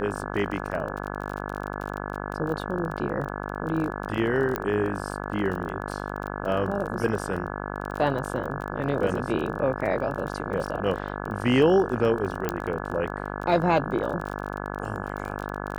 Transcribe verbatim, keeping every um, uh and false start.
is baby cow. So which one is deer? What do you? Deer is deer meat. Uh, venison. Venison. I knew it venison. was a V. Okay, I got those two mixed yeah, up. No, veal though is really good. Like I've had veal. Oh my god.